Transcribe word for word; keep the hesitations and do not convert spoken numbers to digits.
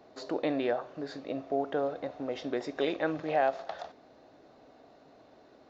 to India. This is importer information basically, and we have